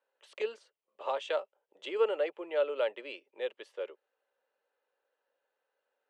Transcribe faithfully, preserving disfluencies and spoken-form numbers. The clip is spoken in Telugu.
స్కిల్స్, భాష, జీవన నైపుణ్యాలు లాంటివి నేర్పిస్తారు.